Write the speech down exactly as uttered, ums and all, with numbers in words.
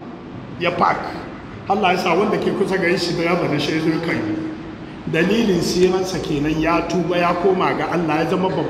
ya park Allah ya sa wanda ke kusa gari shi da ya bada shi zo kai dalilin siransa kenan ya tuba ya koma ga Allah ya zama babban